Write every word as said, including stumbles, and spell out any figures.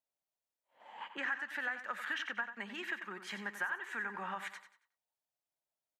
Ihr hattet vielleicht auf frisch gebackene Hefebrötchen mit Sahnefüllung gehofft.